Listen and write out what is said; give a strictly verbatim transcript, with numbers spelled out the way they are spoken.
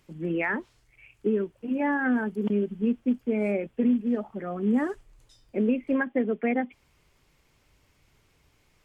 βία, η οποία δημιουργήθηκε πριν δύο χρόνια. Εμείς είμαστε εδώ πέρα